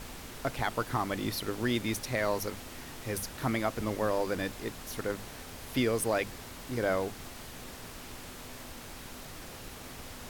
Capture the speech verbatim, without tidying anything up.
a Capra comedy. You sort of read these tales of his coming up in the world, and it, it sort of feels like, you know,